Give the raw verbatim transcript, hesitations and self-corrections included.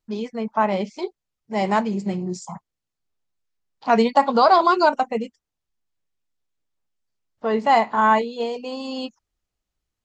Disney, parece. É, na Disney, isso. A Disney tá com Dorama agora, tá acredita? Pois é, aí ele